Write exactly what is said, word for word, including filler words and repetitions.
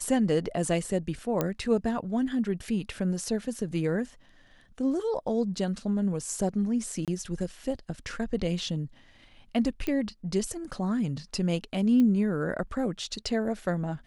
Ascended, as I said before, to about one hundred feet from the surface of the earth, the little old gentleman was suddenly seized with a fit of trepidation, and appeared disinclined to make any nearer approach to terra firma.